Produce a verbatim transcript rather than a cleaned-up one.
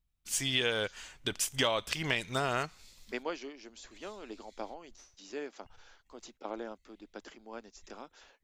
petits, euh, de petites gâteries maintenant, hein? Mais moi, je, je me souviens, les grands-parents, ils disaient, enfin, quand ils parlaient un peu de patrimoine, et cetera,